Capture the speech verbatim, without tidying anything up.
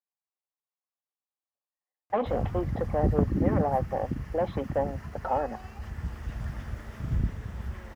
Agent Keith took her to his neuralizer. Leshy sends the coroner.